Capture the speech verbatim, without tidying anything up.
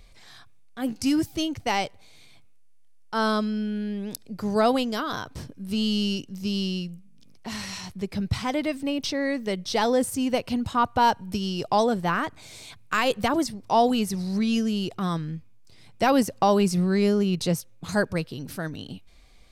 I do think that um, growing up, the the uh, the competitive nature, the jealousy that can pop up, the all of that, I that was always really um, that was always really just heartbreaking for me.